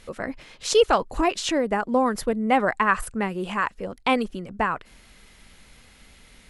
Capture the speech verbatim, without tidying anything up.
over. She felt quite sure that Lawrence would never ask Maggie Hatfield anything about it.